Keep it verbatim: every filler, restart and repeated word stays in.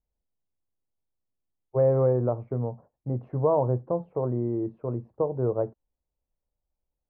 Ouais, ouais, largement. Mais tu vois, en restant sur les, sur les sports de raquette,